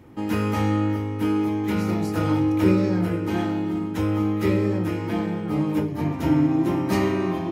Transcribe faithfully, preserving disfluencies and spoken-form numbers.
Please don't stop caring now, caring now.